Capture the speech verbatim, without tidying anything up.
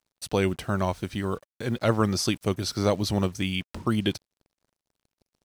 display would turn off if you were in, ever in the sleep focus, because that was one of the pre